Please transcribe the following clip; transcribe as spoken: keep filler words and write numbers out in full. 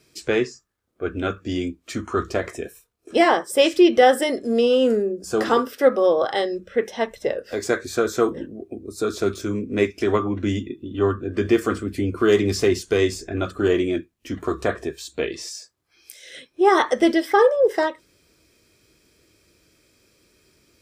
space, but not being too protective. Yeah, safety doesn't mean so, comfortable and protective. Exactly. So, so, so, so to make clear, what would be your the difference between creating a safe space and not creating a too protective space? Yeah, the defining factor